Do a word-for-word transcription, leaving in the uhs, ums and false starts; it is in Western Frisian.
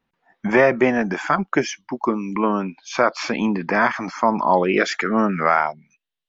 Wêr binne de famkesboeken bleaun sa't se yn de dagen fan alearst skreaun waarden?